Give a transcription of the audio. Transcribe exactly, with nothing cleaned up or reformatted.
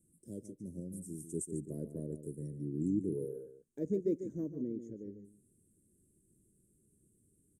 Patrick Mahomes is just a byproduct of Andy Reid, or I think they complement each other.